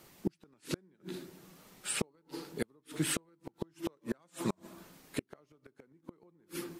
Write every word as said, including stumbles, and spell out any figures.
уште наследниот совет, Европски совет, во кој што јасно ќе кажа дека никој од нив